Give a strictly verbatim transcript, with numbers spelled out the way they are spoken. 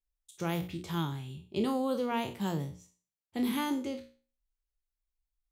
stripy tie in all the right colours, and handed